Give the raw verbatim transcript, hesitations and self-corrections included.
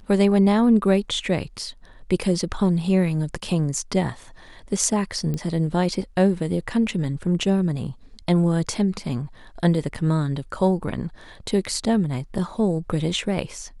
for they were now in great straits, because upon hearing of the king's death, the Saxons had invited over their countrymen from Germany, and were attempting, under the command of Colgrin, to exterminate the whole British race.